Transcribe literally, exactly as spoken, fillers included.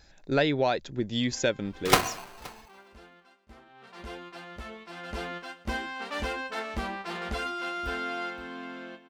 Lay white with U seven, please.